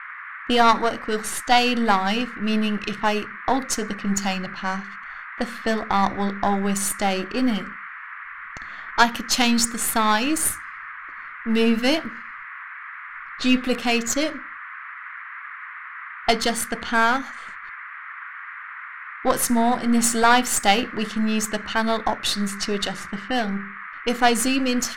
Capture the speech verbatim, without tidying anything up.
The artwork will stay live, meaning if I alter the container path, the fill art will always stay in it. I could change the size, move it, duplicate it, adjust the path. What's more, in this live state we can use the panel options to adjust the fill. If I zoom into